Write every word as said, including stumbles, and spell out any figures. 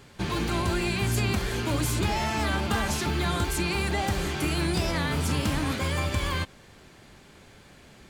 Буду идти, пусть небо шепнет тебе, ты не один.